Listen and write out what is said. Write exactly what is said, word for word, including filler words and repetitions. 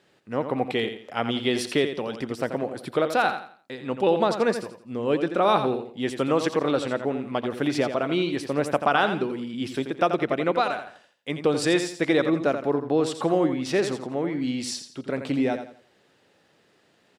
¿no? Como que amigues que todo el tiempo están como, estoy colapsada, eh, no puedo más con esto, no doy del trabajo y esto no se correlaciona con mayor felicidad para mí y esto no está parando y, y estoy intentando que pare y no para. Entonces te quería preguntar por vos, ¿cómo vivís eso? ¿Cómo vivís tu tranquilidad?